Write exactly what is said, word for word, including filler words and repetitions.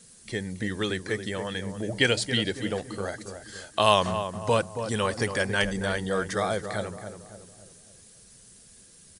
can be really picky on and will get us beat if we don't correct. Um, but, you know, I think that ninety-nine yard drive kind of